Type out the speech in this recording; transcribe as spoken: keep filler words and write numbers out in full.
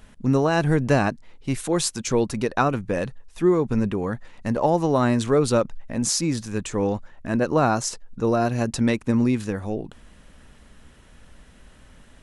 When the lad heard that, he forced the troll to get out of bed, threw open the door, and all the lions rose up and seized the troll, and at last the lad had to make them leave their hold.